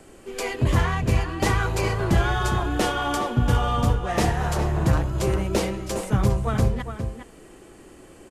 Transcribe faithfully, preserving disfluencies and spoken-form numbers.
Getting high, getting down, getting no, no, nowhere. Not getting into someone.